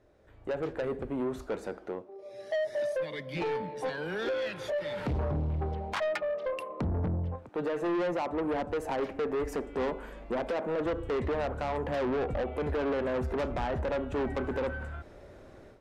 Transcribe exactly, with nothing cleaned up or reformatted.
या फिर कहीं पे भी यूज कर सकते हो। तो जैसे ही आप लोग यहाँ पे साइट पे देख सकते हो, यहाँ पे अपना जो पेटीएम अकाउंट है वो ओपन कर लेना है। उसके बाद बाएं तरफ जो ऊपर की तरफ